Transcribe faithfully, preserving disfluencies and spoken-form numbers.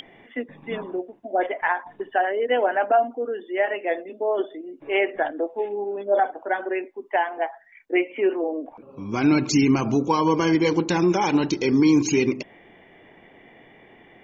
sixteen ndokufunga kuti ah tisaire wana bamukuru zviya rega ndimbozviedza ndokunyora bhuku rangu rekutanga rechirungu. Vanoti mabhuku avo maviri ekutanga anoti A Means to an